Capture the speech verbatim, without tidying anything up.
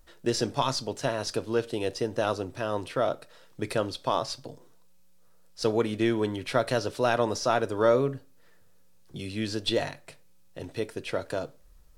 This impossible task of lifting a ten thousand pound truck becomes possible. So what do you do when your truck has a flat on the side of the road? You use a jack and pick the truck up.